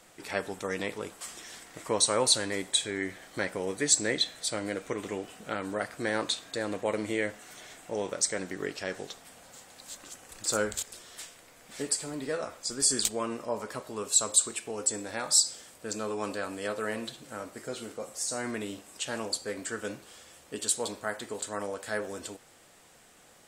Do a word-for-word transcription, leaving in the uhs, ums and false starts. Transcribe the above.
be cabled very neatly. Of course, I also need to make all of this neat, so I'm going to put a little um, rack mount down the bottom here. All of that's going to be recabled. So it's coming together. So this is one of a couple of sub switchboards in the house. There's another one down the other end. Uh, because we've got so many channels being driven, it just wasn't practical to run all the cable into